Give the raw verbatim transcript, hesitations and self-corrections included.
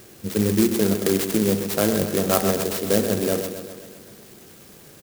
Незамедлительно провести неофициальное пленарное заседание для